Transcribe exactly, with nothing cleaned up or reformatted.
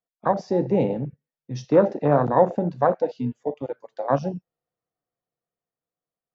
Außerdem erstellt er laufend weiterhin Fotoreportagen.